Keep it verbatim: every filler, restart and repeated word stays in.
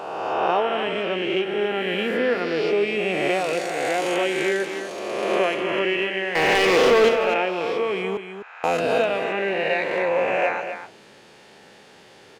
All what I'm going to do is I'm going to take it in underneath here, and I'm going to show you these pallets. I have a light here, so I can put it in there, and I will show you, I will show you how to set up under the deck here what we got.